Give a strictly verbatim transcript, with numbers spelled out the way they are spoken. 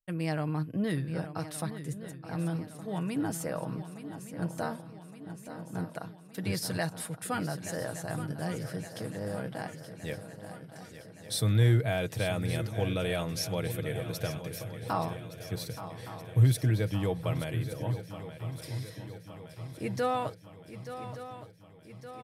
mer om att nu, att, att faktiskt ja, men, påminna sig om, vänta, vänta, vänta. För det är så lätt fortfarande att säga så här, men det där är skitkul, jag gör det där. Yeah. Så nu är träningen att hålla dig ansvarig för det du har bestämt dig för. Ja. Just det. Och hur skulle du säga att du jobbar med det idag? Idag, idag, idag, idag.